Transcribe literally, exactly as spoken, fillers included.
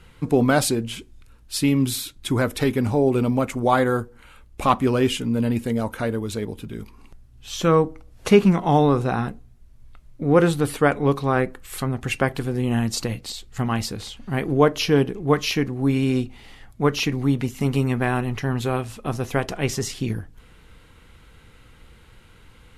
simple message seems to have taken hold in a much wider population than anything al-Qaeda was able to do. So, taking all of that, what does the threat look like from the perspective of the United States, from ISIS? Right? What should what should we what should we be thinking about in terms of, of the threat to ISIS here?